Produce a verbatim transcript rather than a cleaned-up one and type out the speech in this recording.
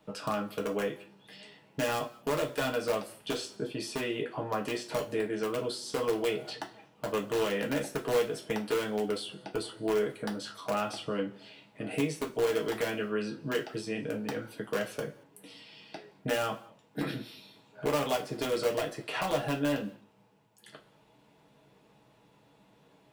time for the week. Now what I've done is I've just, if you see on my desktop there, there's a little silhouette of a boy, and that's the boy that's been doing all this this work in this classroom, and he's the boy that we're going to re represent in the infographic. Now what I'd like to do is I'd like to colour him in.